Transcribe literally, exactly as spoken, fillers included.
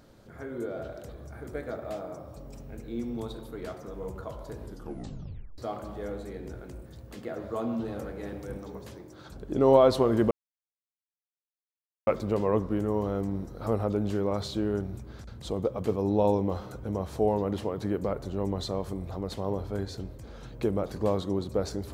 How, uh, how big a, a, an aim was it for you after the World Cup to, to come start in Jersey and, and, and get a run there again wearing number three? You know, I just want to get back. Back to enjoy my rugby, you know, um, I haven't had injury last year and so a bit, a bit of a lull in my, in my form. I just wanted to get back to enjoying myself and have a smile on my face, and getting back to Glasgow was the best thing for me.